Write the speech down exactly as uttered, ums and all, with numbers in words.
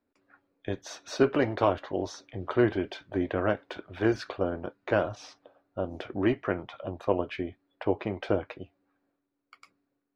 Its sibling titles included the direct Viz clone "Gas" and reprint anthology "Talking Turkey".